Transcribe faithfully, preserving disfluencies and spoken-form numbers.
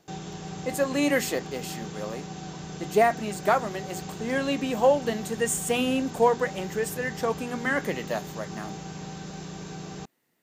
It's a leadership issue, really. The Japanese government is clearly beholden to the same corporate interests that are choking America to death right now.